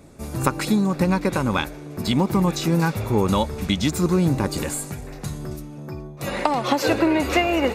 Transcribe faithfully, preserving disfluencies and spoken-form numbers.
作品を手掛けたのは地元の中学校の美術部員たちです。あ、発色めっちゃいいで